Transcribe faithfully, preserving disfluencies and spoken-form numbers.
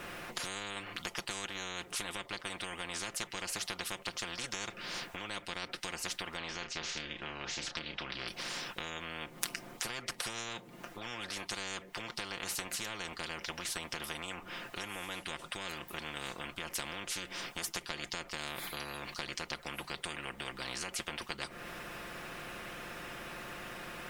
Că de câte ori cineva pleacă dintr-o organizație, părăsește de fapt acel lider, nu neapărat părăsește organizația și, și spiritul ei. Cred că unul dintre punctele esențiale în care ar trebui să intervenim în momentul actual în, în piața muncii este calitatea, calitatea conducătorilor de organizații, pentru că de